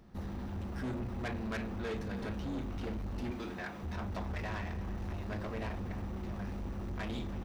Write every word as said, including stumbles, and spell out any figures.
คือมันมันเลยเถิดจนที่ทีมทีมอื่นนะทำต่อไม่ได้อะอันนี้มันก็ไม่ได้เหมือนกันใช่ไหมอันนี้